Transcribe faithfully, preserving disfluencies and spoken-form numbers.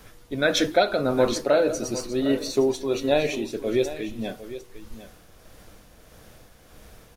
Иначе как она может справиться со своей все усложняющейся повесткой дня?